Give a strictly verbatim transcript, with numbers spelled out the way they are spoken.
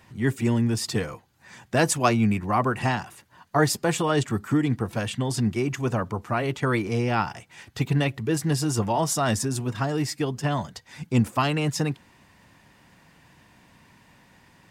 You're feeling this too. That's why you need Robert Half. Our specialized recruiting professionals engage with our proprietary A I to connect businesses of all sizes with highly skilled talent in finance and